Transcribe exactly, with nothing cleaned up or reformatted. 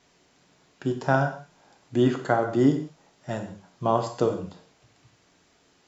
Pita Beef Galbi and Minestrone